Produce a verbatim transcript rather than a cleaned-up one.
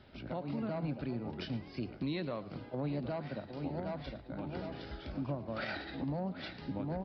Popularni priručnici. Nije dobro. Ovo je dobro. Ovo je dobro. Govora. Moć. Moć.